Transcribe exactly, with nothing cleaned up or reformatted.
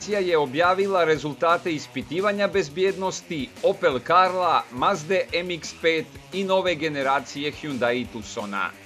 Agencija je objavila rezultate ispitivanja bezbjednosti Opel Karla, Mazde M X pet i nove generacije Hyundai Tucsona.